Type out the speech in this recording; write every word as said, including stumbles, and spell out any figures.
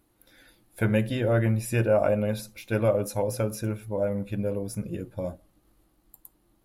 Für Maggie organisiert er eine Stelle als Haushaltshilfe bei einem kinderlosen Ehepaar.